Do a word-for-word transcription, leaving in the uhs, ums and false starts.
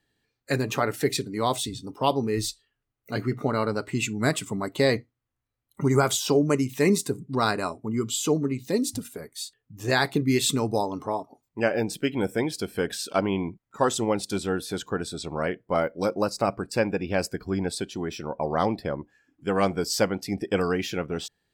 and then try to fix it in the offseason. The problem is, like we point out in that piece you mentioned from Mike Kay, when you have so many things to ride out, when you have so many things to fix, that can be a snowballing problem. Yeah, and speaking of things to fix, I mean, Carson Wentz deserves his criticism, right? But let, let's not pretend that he has the cleanest situation around him. They're on the seventeenth iteration of their